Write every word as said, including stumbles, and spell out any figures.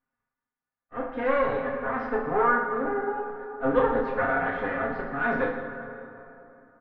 Okay, across the board, a little bit spread out actually. I'm surprised at